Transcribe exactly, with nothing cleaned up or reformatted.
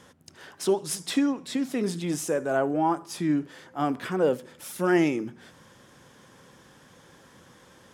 So, so two, two things Jesus said that I want to um, kind of frame